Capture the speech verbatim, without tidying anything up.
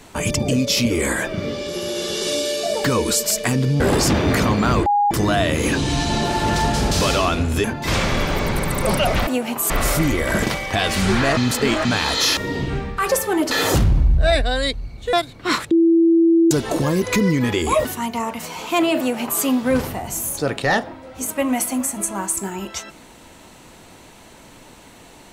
Each year, ghosts and moles come out to play. But on the you hit fear has met state match. I just wanted to. Hey, honey. Shut. Oh, the quiet community. I want to find out if any of you had seen Rufus. Is that a cat? He's been missing since last night.